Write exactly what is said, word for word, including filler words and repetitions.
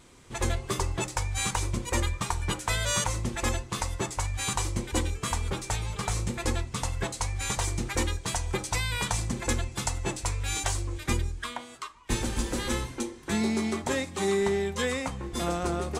Dime que me amas.